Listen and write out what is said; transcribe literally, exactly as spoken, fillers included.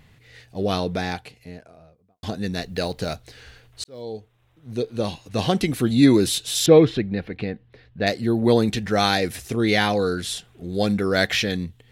a while back, uh, hunting in that Delta. So the, the, the hunting for you is so significant that you're willing to drive three hours one direction